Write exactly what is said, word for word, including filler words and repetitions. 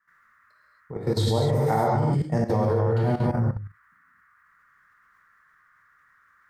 with his wife Abby and daughter Cameron.